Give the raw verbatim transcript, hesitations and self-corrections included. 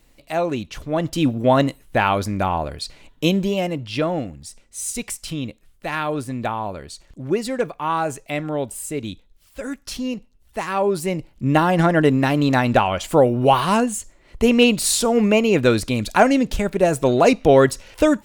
Ellie, twenty-one thousand dollars. Indiana Jones, sixteen thousand dollars. Wizard of Oz Emerald City, thirteen thousand nine hundred ninety-nine dollars. For a W A S? They made so many of those games. I don't even care if it has the light boards. thirteen